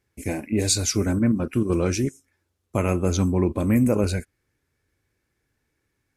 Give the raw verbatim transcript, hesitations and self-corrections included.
Tècnica i assessorament metodològic per al desenvolupament de les activitats.